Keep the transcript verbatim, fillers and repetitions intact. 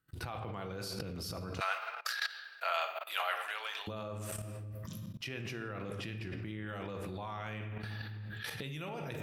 top of my list in the summertime. Uh, you know, I really love ginger. I love ginger beer. I love lime. And you know what? I